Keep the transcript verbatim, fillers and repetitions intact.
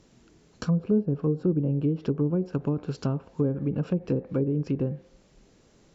Counsellors have also been engaged to provide support to staff who have been affected by the incident.